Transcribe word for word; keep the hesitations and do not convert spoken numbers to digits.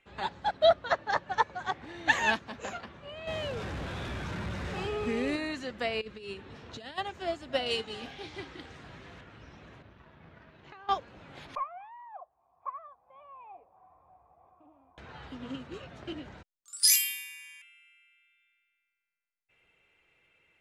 Who's a baby? Jennifer's a baby. Help! Help me!